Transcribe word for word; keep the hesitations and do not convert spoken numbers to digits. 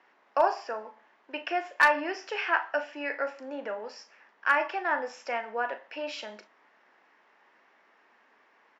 Also, because I used to have a fear of needles, I can understand what a patient